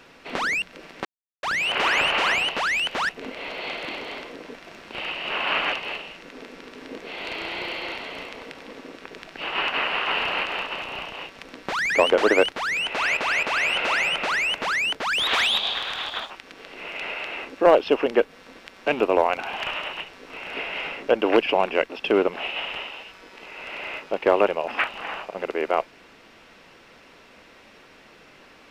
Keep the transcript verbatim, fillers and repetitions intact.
Go on, get rid of it. Right, see if we can get end of the line. End of which line, Jack? There's two of them. Okay, I'll let him off. I'm going to be about